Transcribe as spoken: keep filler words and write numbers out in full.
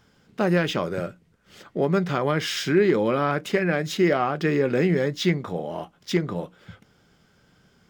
大家晓得，我们台湾石油啦、天然气啊这些能源进口啊，进口